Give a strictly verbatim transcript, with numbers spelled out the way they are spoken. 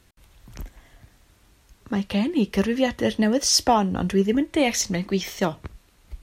Mae gen i gyfrifiadur newydd sbon, ond dwi ddim yn deall sut mae'n gweithio.